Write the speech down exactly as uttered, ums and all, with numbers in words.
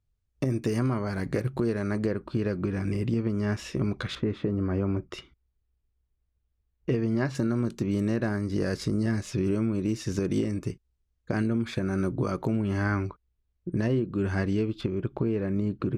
Ente y'amabara garikwera n'agarikwiragura nerya ebinyaatsi omu kasheeshe enyima y'omuti. Ebinyaatsi n'omuti biine erangi ya kinyaatsi biri omu irisizo ry'ente kandi omushana nigwaka omu ihangwe n'ahaiguru hariyo ebicu birikwera n'eiguru